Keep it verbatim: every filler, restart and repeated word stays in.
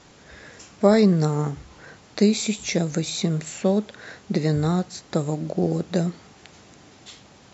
война тысяча восемьсот двенадцатого года